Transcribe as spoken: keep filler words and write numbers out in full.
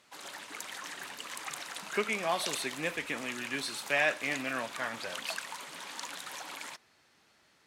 Cooking also significantly reduces fat and mineral contents.